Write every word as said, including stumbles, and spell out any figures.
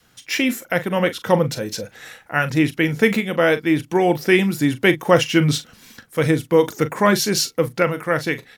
chief economics commentator, and he's been thinking about these broad themes, these big questions, for his book, The Crisis of Democratic